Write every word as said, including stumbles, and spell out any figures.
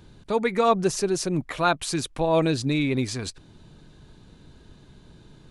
Toby Gob, the citizen, claps his paw on his knee and he says,